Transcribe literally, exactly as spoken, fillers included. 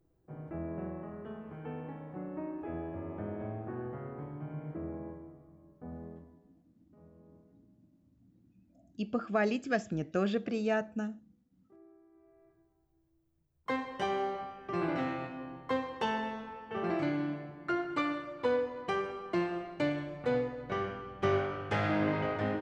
И похвалить вас мне тоже приятно.